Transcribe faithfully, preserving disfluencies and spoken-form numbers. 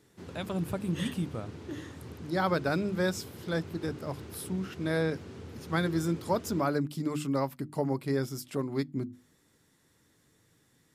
Einfach ein fucking Beekeeper. Ja, aber dann wäre es vielleicht wieder auch zu schnell. Ich meine, wir sind trotzdem alle im Kino schon darauf gekommen, okay, es ist John Wick mit